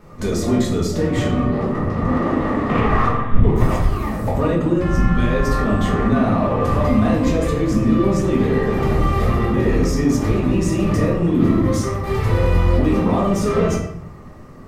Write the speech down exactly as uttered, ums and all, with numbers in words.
To switch the station, Franklin's best country now from Manchester's news leader. This is A B C ten News with Ron Sylvester.